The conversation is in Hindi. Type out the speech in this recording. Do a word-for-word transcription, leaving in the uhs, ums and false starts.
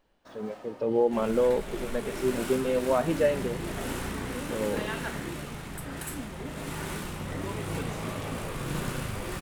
सही है, फिर तो वो मान लो किसी ना किसी मूवी में वो आ ही जाएंगे। तो